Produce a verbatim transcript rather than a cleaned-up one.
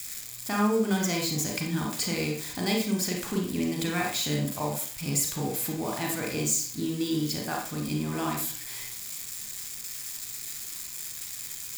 There are organisations that can help too, and they can also point you in the direction of peer support for whatever it is you need at that point in your life.